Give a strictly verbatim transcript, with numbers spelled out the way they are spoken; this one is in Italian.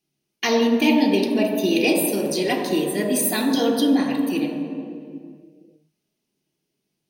All'interno del quartiere sorge la chiesa di San Giorgio Martire.